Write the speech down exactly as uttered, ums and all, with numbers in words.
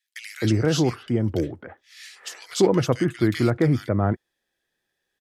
eli resurssien puute. Suomessa pystyi kyllä kehittämään